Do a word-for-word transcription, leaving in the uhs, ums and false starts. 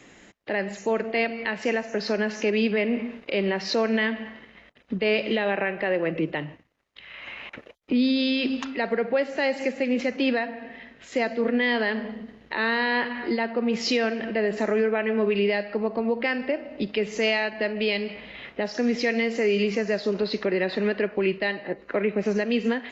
transporte hacia las personas que viven en la zona de la barranca de Huentitán. Y la propuesta es que esta iniciativa sea turnada a la Comisión de Desarrollo Urbano y Movilidad como convocante y que sea también las comisiones edilicias de asuntos y coordinación metropolitana, corrijo, esa es la misma,